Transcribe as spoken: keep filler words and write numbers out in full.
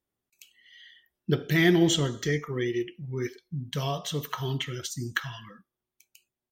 The panels are decorated with dots of contrasting color.